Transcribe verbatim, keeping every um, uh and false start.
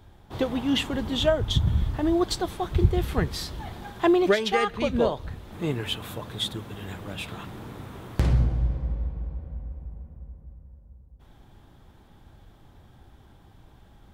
that we use for the desserts. I mean, what's the fucking difference? I mean, it's Brain chocolate dead milk. Man, they're so fucking stupid in that restaurant.